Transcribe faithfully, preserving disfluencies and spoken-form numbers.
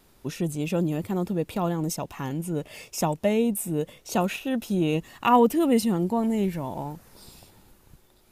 市集的时候，你会看到特别漂亮的小盘子、小杯子、小饰品啊，我特别喜欢逛那种。